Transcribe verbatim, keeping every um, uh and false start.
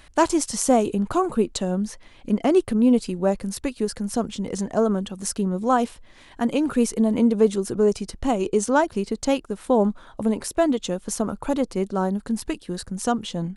That is to say, in concrete terms, in any community where conspicuous consumption is an element of the scheme of life, an increase in an individual's ability to pay is likely to take the form of an expenditure for some accredited line of conspicuous consumption.